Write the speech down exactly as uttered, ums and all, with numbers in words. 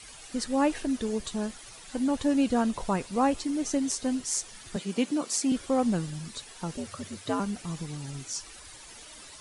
His wife and daughter had not only done quite right in this instance, but he did not see for a moment how they could have done otherwise.